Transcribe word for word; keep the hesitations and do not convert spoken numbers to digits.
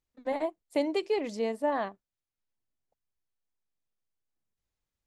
Ve seni de göreceğiz ha.